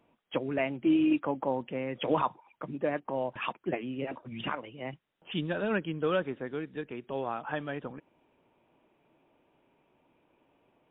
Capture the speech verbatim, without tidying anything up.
做靚啲嗰個嘅組合，咁都係一個合理嘅一個預測嚟嘅。前日咧，我哋見到咧，其實嗰啲都幾多啊，係咪同